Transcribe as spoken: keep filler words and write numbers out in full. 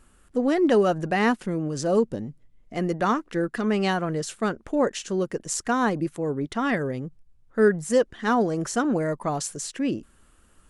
The window of the bathroom was open, and the doctor, coming out on his front porch to look at the sky before retiring, heard Zip howling somewhere across the street.